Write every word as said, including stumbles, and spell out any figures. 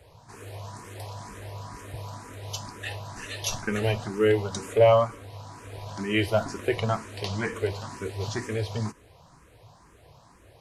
I'm going to make a roux with the flour. I'm going to use that to thicken up the liquid that the chicken has been.